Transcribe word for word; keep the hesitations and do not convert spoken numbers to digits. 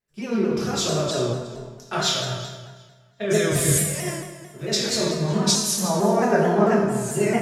כאילו היא אותך שבת שלום, עכשיו. איזה יופי. ויש עכשיו ממש צמרות, אני אומרת, זה...